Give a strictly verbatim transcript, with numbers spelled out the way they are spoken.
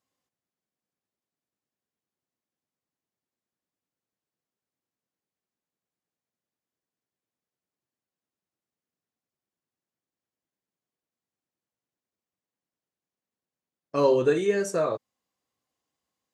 呃，我的 E S L